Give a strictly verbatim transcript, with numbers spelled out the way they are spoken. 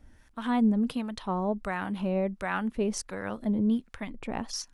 Behind them came a tall, brown-haired, brown-faced girl in a neat print dress.